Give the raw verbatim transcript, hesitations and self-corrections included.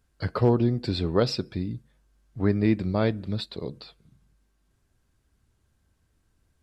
According to the recipe, we need mild mustard.